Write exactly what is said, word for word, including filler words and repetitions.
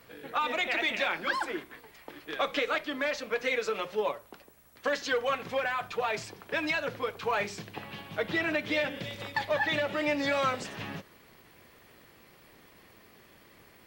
Ah, but it can be done. You'll see. Okay, like you're mashing potatoes on the floor. First you're one foot out twice, then the other foot twice. Again and again. Okay, now bring in the arms.